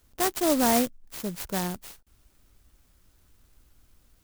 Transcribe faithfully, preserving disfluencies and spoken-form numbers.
"That's all right," said Scraps.